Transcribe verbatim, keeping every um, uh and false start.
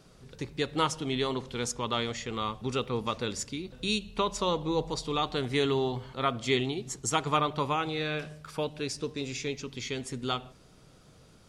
tych piętnastu milionów, które składają się na budżet obywatelski i to, co było postulatem wielu rad dzielnic, zagwarantowanie kwoty sto pięćdziesiąt tysięcy dla